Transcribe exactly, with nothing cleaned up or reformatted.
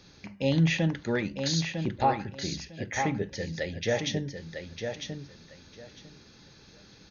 Ancient Greeks, Ancient Hippocrates Greeks, attributed digestion, digestion